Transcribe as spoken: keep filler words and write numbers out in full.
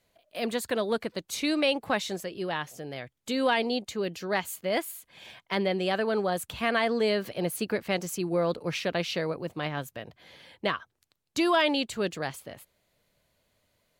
am just going to look at the two main questions that you asked in there. Do I need to address this? And then the other one was, can I live in a secret fantasy world or should I share it with my husband? Now, do I need to address this?